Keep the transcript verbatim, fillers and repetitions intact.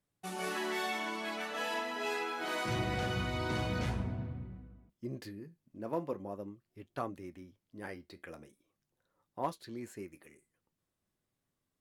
இன்று நவம்பர் மாதம் எட்டாம் தேதி ஞாயிற்றுக்கிழமை. ஆஸ்திரேலிய செய்திகள்.